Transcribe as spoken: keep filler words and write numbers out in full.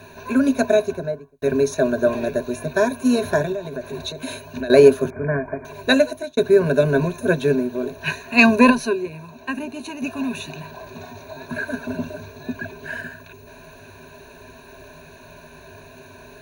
L'unica pratica medica permessa a una donna da queste parti è fare la levatrice. Ma lei è fortunata. La levatrice qui è una donna molto ragionevole. È un vero sollievo. Avrei piacere di conoscerla.